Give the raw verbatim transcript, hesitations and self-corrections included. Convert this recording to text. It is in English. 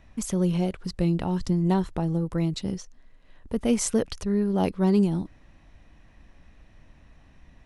My silly head was banged often enough by low branches, but they slipped through like running elk.